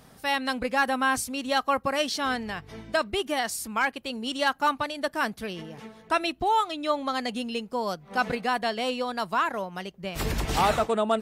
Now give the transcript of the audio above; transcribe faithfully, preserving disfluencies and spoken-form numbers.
F E M ng Brigada Mass Media Corporation, the biggest marketing media company in the country. Kami po ang inyong mga naging lingkod, Kabrigada Leo Navarro Malikden. At ako naman